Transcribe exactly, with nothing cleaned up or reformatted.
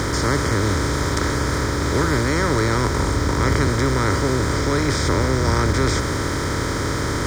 So I can ordinarily I can do my whole place all on just